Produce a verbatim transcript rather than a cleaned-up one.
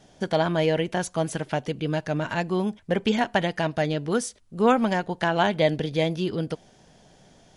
Setelah mayoritas konservatif di Mahkamah Agung berpihak pada kampanye Bush, Gore mengaku kalah dan berjanji untuk